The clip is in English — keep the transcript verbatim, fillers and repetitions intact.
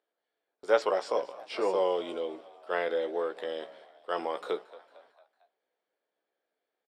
That's what I saw. Sure. I saw, you know, granddad work and grandma cook.